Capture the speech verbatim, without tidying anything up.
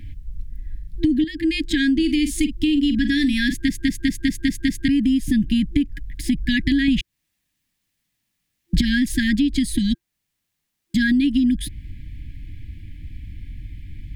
तुगलक ने चांदी दे सिक्कें गी बधाने आस्तै दी संकेतिक सिक्का टलाई जालसाजी च सौ जाने गी नुक्स